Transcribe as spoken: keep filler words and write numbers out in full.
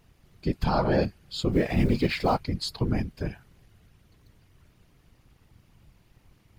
Gitarre sowie einige Schlaginstrumente.